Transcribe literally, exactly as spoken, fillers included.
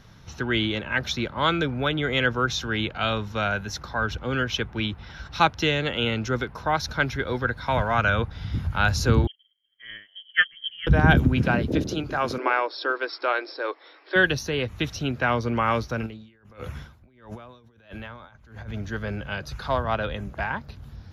three, and actually on the one year anniversary of uh, this car's ownership, we hopped in and drove it cross country over to Colorado. Uh, so for that, we got a fifteen thousand mile service done. So fair to say a fifteen thousand miles done in a year, but we are well over that now after having driven uh, to Colorado and back.